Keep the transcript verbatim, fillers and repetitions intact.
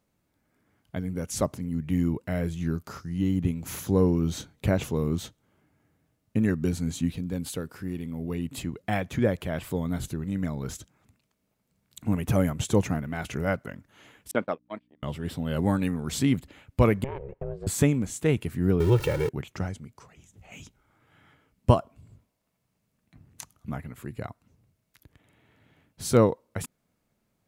I think that's something you do as you're creating flows, cash flows in your business. You can then start creating a way to add to that cash flow, and that's through an email list. Let me tell you, I'm still trying to master that thing. Sent out a bunch of emails recently that weren't even received. But again, it was the same mistake if you really look at it, which drives me crazy. But I'm not going to freak out. So I